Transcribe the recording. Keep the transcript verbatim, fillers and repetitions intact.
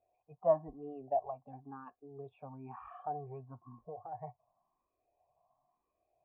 it doesn't mean that, like, there's not literally hundreds of more